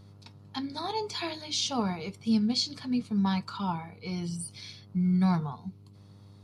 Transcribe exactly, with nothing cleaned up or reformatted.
I'm not entirely sure if the emission coming from my car is normal.